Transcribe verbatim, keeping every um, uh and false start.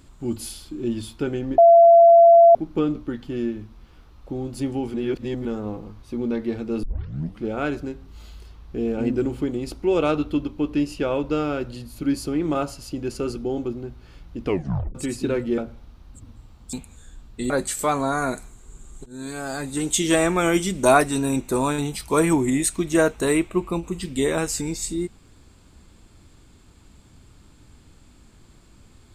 Putz, isso também me preocupando, porque com o desenvolvimento na Segunda Guerra das Nucleares, né, é, ainda não foi nem explorado todo o potencial da, de destruição em massa, assim, dessas bombas, né? Então, a Terceira Guerra. E para te falar, a gente já é maior de idade, né? Então a gente corre o risco de até ir pro campo de guerra, assim, se